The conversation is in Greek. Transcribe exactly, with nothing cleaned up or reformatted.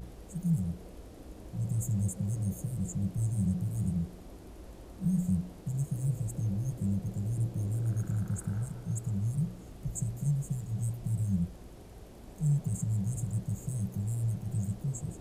Και τι λέω, μετά σε ένα σπουδαίο χώρο με πάγια για παράδειγμα. Όχι, δεν είχα έρθει στο Walking από την ώρα που ανέλαβε την αποστολή ως την ώρα που ξεκίνησε η δουλειά του Περίων. Και ούτε συναντήσετε τυχαία κανέναν από τους δικούς σας.